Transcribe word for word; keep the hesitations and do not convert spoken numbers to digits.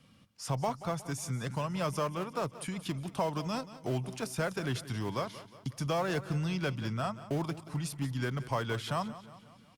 Sabah gazetesinin ekonomi yazarları da TÜİK'in bu tavrını oldukça sert eleştiriyorlar. İktidara yakınlığıyla bilinen, oradaki kulis bilgilerini paylaşan